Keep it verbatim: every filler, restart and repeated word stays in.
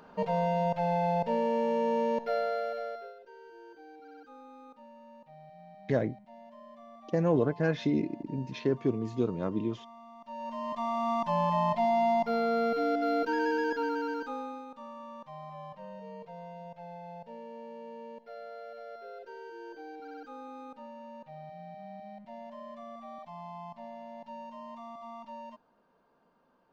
Ya genel olarak her şeyi şey yapıyorum, izliyorum ya, biliyorsun.